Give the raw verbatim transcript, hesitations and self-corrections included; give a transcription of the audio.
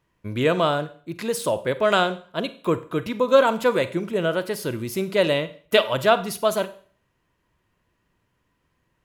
म्बियमान इतले सोंपेपणान आनी कटकटीबगर आमच्या व्हॅक्यूम क्लिनराचें सर्व्हिसिंग केलें तें अजाप दिसपासारकें